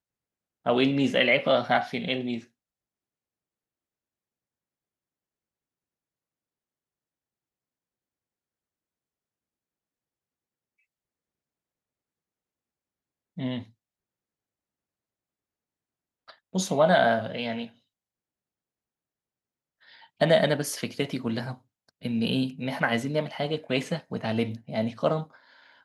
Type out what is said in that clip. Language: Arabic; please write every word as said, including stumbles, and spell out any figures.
أو إيه الميزة؟ العيب خلاص عارفين، إيه الميزة؟ إمم. بُص، هو أنا يعني أنا أنا بس فكرتي كلّها إن إيه، إن إحنا عايزين نعمل حاجة كويسة وتعلّمنا، يعني كرم